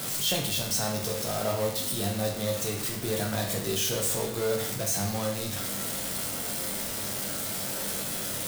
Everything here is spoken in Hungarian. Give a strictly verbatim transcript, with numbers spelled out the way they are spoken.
Senki sem számított arra, hogy ilyen nagy mértékű béremelkedésről fog beszámolni